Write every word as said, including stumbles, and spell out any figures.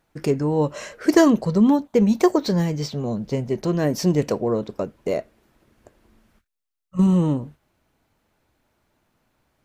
けど、普段子供って見たことないですもん。全然都内に住んでた頃とかって。うん。